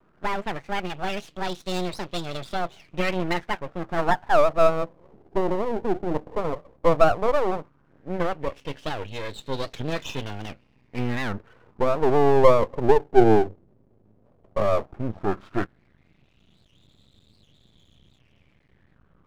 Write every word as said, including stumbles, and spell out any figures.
well, if I was trying to have wires spliced in or something, or they're so dirty and messed up, we can tell what part of uh, or that little nub that sticks out here. It's for the connection on it. And that little uh, little uh, piece that sticks